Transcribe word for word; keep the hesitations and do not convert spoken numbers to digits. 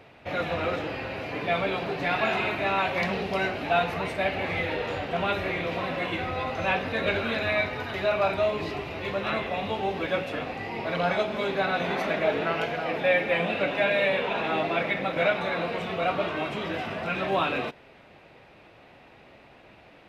એટલે અમે લોકો જ્યાં પણ જઈએ ત્યાં કહેવું ઉપર ડાન્સનો સ્ટેપ કરીએ, ધમાલ કરીએ, લોકોને કહીએ. અને આદિત્ય ગઢવી અને કેદાર ભાર્ગવ એ બંનેનો કોમ્બો બહુ ગજબ છે. અને ભાર્ગવ પુરોહિત આના લિરિક્સ લખ્યા છે. એટલે કહેવું અત્યારે માર્કેટમાં ગરમ છે, લોકો સુધી બરાબર પહોંચ્યું છે અને બહુ આનંદ.